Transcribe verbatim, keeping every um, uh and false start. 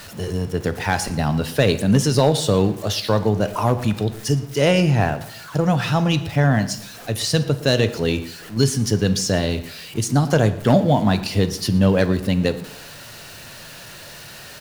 that they're passing down the faith. And this is also a struggle that our people today have. I don't know how many parents I've sympathetically listened to them say, it's not that I don't want my kids to know everything that